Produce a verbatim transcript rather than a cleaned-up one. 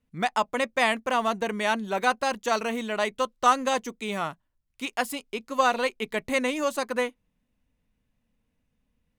ਮੈਂ ਆਪਣੇ ਭੈਣ ਭਰਾਵਾਂ ਦਰਮਿਆਨ ਲਗਾਤਾਰ ਚੱਲ ਰਹੀ ਲੜਾਈ ਤੋਂ ਤੰਗ ਆ ਚੁੱਕੀ ਹਾਂ ਕੀ ਅਸੀਂ ਇੱਕ ਵਾਰ ਲਈ ਇਕੱਠੇ ਨਹੀਂ ਹੋ ਸਕਦੇ?